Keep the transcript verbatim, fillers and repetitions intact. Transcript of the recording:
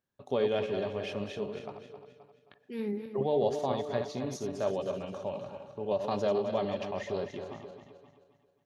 过一段时间会生锈，对吧？如果嗯。我放一块金子在我的门口呢？如果放在外面潮湿的地方。